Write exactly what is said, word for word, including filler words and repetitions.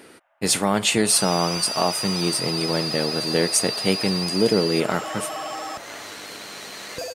His raunchier songs often use innuendo with lyrics that taken literally are perfect.